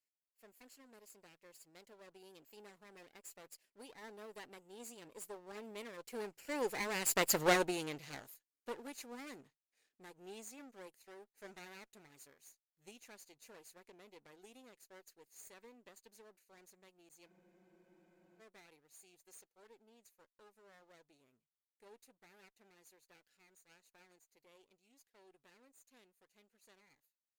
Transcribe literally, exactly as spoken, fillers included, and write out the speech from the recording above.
From functional medicine doctors to mental well-being and female hormone experts, we all know that magnesium is the one mineral to improve our aspects of well-being and health. But which one? Magnesium Breakthrough from Bioptimizers, the trusted choice recommended by leading experts with seven best-absorbed forms of magnesium. Your body receives the support it needs for overall well-being. Go to bioptimizers dot com slash balance today and use code balance ten for ten percent off.